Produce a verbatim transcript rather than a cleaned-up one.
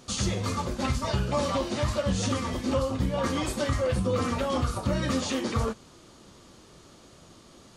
Shit, no, don't take that shit. No, the newspapers going on, spreading the shit.